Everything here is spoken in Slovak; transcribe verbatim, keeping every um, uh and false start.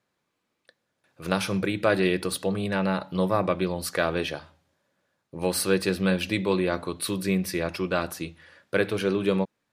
V našom prípade je to spomínaná Nová babylonská väža. Vo svete sme vždy boli ako cudzinci a čudáci, pretože ľuďom